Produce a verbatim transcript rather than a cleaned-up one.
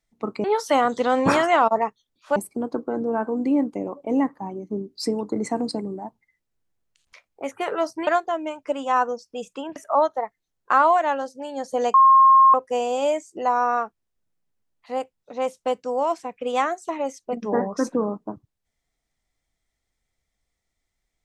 Porque Niños de antes, los niños de ahora, fue, es que no te pueden durar un día entero en la calle sin, sin utilizar un celular. es que los niños fueron también criados distintos. Otra, ahora a los niños se les lo que es la re- respetuosa, crianza respetuosa. Respetuosa.